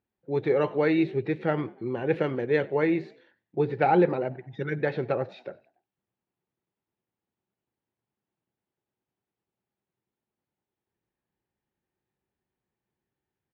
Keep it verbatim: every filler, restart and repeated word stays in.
وتقرا كويس وتفهم معرفة معمارية كويس، وتتعلم على الأبليكيشنات دي عشان تعرف تشتغل.